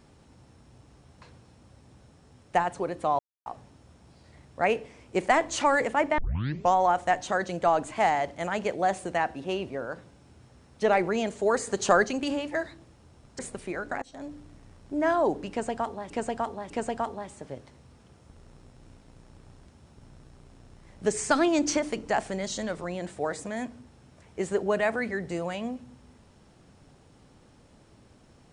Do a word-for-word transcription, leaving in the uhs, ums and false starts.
That's what it's all about, right? If that chart, if I bounce the ball off that charging dog's head and I get less of that behavior, did I reinforce the charging behavior? The fear aggression? No, because I got less, because I got less, because I got less of it. The scientific definition of reinforcement is that whatever you're doing